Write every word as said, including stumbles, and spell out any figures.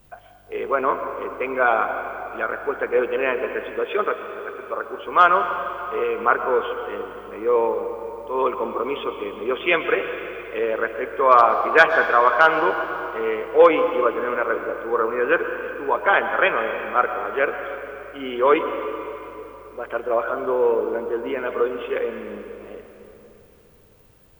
eh, bueno, eh, tenga la respuesta que debe tener ante esta situación respecto a recursos humanos. Eh, Marcos eh, me dio todo el compromiso que me dio siempre eh, respecto a que ya está trabajando. Eh, hoy iba a tener una reunión, estuvo reunido ayer, estuvo acá en terreno, en Marcos ayer, y hoy va a estar trabajando durante el día en la provincia, en